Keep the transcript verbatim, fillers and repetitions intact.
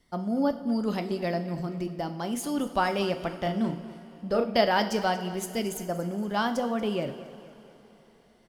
ಮೂವತ್ಮೂರು ಹಳ್ಳಿಗಳನ್ನು ಹೊಂದಿದ್ದ ಮೈಸೂರು ಪಾಳೆಯ ಪಟ್ಟನ್ನು ದೊಡ್ಡ ರಾಜ್ಯವಾಗಿ ವಿಸ್ತರಿಸಿದವನು ರಾಜ ಒಡೆಯರ್.